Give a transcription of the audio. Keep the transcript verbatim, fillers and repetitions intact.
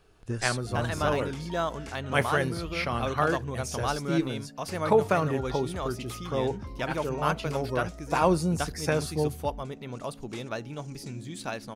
Amazon dann einmal sellers. Eine lila und eine normale My friends Möhre, Sean aber du kannst auch nur ganz normale Möhren nehmen. Außerdem habe ich noch eine Aubergine aus Sizilien. Die habe ich auf dem Markt bei so einem Stand gesehen und dachte mir, die muss ich sofort mal mitnehmen und ausprobieren, weil die noch ein bisschen süßer als noch